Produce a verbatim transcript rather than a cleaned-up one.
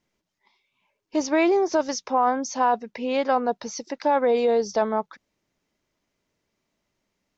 His readings of his poems have appeared on the Pacifica Radio's Democracy.